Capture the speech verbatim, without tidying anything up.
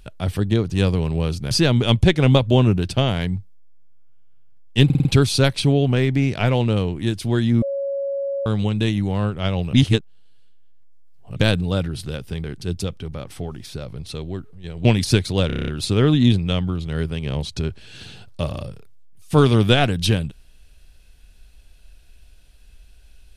I forget what the other one was now. See, I'm I'm picking them up one at a time. Intersexual, maybe. I don't know. It's where you are and one day you aren't. I don't know. You hit bad in letters, that thing. It's up to about forty-seven. So we're, you know, twenty-six letters. So they're using numbers and everything else to uh, further that agenda.